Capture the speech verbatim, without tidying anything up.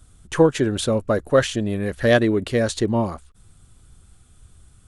tortured himself by questioning if Hattie would cast him off.